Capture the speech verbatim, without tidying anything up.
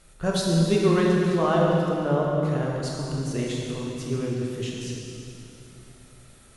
Perhaps an invigorated flight of the mountain camp as compensation for material deficiency.